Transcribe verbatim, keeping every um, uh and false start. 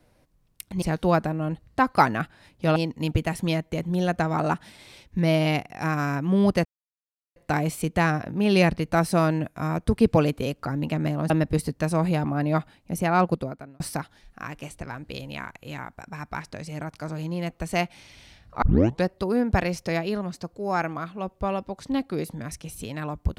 niin siellä tuotannon takana, jolloin niin pitäisi miettiä, että millä tavalla me ää, muutettaisiin sitä miljarditason ää, tukipolitiikkaa, mikä meillä on, me pystyttäisiin ohjaamaan jo, jo siellä alkutuotannossa ää, kestävämpiin ja, ja vähäpäästöisiin ratkaisuihin niin, että se arvotettu ympäristö- ja ilmastokuorma loppujen lopuksi näkyisi myöskin siinä lopputuloksessa.